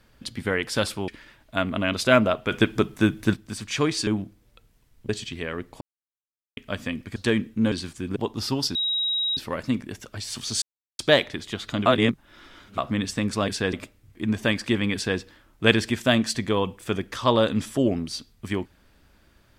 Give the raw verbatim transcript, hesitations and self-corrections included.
to be very accessible, um, and I understand that. But the, but the, the, the sort of choice of literature here are quite, I think, because I don't know if the, what the source is for. I think I sort of suspect it's just kind of. I mean, it's things like it says in the Thanksgiving. It says, "Let us give thanks to God for the colour and forms of your."